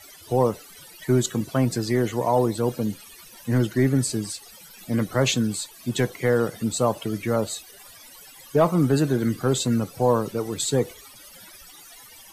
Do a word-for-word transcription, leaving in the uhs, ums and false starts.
poor, to whose complaints his ears were always open, and whose grievances and impressions he took care himself to redress. He often visited in person the poor that were sick,